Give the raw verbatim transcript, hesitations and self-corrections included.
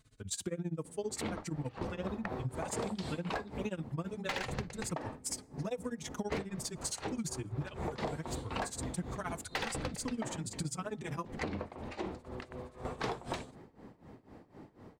spanning the full spectrum of planning, investing, lending, and money management disciplines. Leverage Corrigan's exclusive network of experts to craft custom solutions designed to help you